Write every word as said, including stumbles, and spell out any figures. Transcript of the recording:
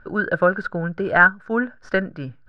ud af folkeskolen, det er fuldstændig